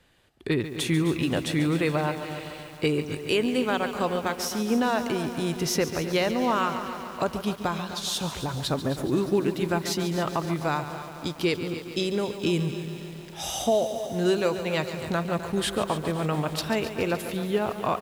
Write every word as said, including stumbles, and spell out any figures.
øh, tyve enogtyve. Det var øh, endelig var der kommet vacciner i, i december-januar, og det gik bare så langsomt med at få udrullet de vacciner, og vi var igennem endnu en hård nedlukning. Jeg kan knap nok huske, om det var nummer tre eller fire, og